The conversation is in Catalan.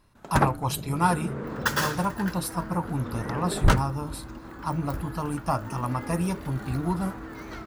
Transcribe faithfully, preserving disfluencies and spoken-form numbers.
En el qüestionari caldrà contestar preguntes relacionades amb la totalitat de la matèria continguda